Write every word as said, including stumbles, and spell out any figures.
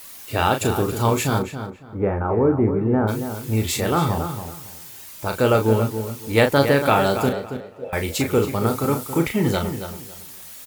ह्या चतुर्थांशांत येणावळ देंविल्ल्यान निर्शेलां हांव. ताका लागून येता त्या काळांतय गाडयेची कल्पना करप कठीण जालां.